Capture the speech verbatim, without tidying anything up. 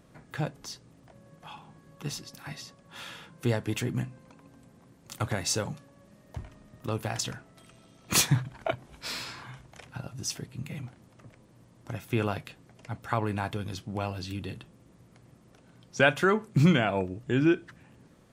Cut. Oh, this is nice. V I P treatment. Okay, so load faster. I love this freaking game. But I feel like I'm probably not doing as well as you did. Is that true? No. Is it?